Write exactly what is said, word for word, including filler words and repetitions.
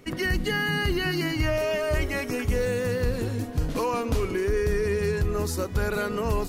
Yeah, yeah, yeah, yeah, yeah, yeah, yeah. Oh Angolê, nossa terra, nosso